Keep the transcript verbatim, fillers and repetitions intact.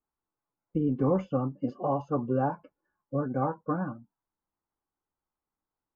The dorsum is also black or dark brown.